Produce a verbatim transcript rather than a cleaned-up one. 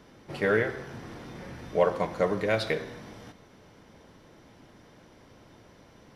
carrier, water pump cover gasket,